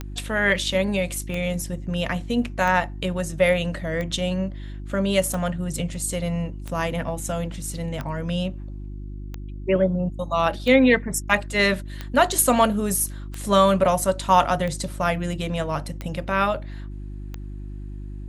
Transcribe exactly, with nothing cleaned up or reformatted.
for sharing your experience with me. I think that it was very encouraging for me as someone who is interested in flight and also interested in the Army. It really means a lot. Hearing your perspective, not just someone who's flown, but also taught others to fly, really gave me a lot to think about.